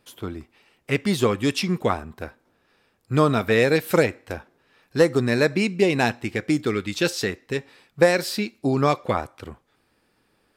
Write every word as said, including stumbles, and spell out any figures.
Episodio cinquanta. Non avere fretta. Leggo nella Bibbia in Atti capitolo diciassette, versi uno a quattro.